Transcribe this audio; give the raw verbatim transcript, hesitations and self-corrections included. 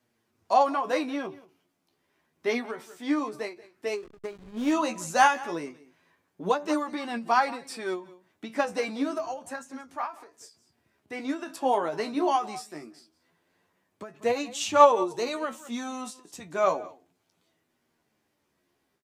Oh, no, they knew. They refused. They, they, they knew exactly what they were being invited to because they knew the Old Testament prophets. They knew the Torah. They knew all these things. But they chose, they refused to go.